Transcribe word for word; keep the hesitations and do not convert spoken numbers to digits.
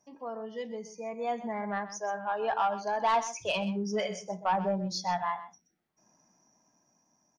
این پروژه بسیاری از نرم‌افزارهای آزاد است که امروزه استفاده می‌شود.